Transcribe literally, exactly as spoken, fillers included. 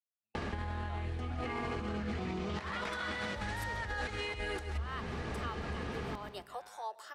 ทอผ้า